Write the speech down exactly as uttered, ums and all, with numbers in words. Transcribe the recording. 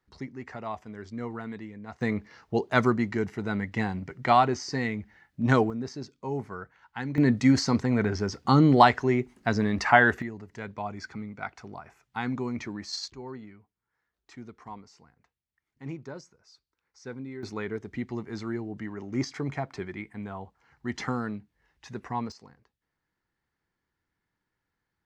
completely cut off and there's no remedy and nothing will ever be good for them again. But God is saying, no, when this is over, I'm going to do something that is as unlikely as an entire field of dead bodies coming back to life. I'm going to restore you to the promised land. And he does this. seventy years later, the people of Israel will be released from captivity and they'll return to the promised land.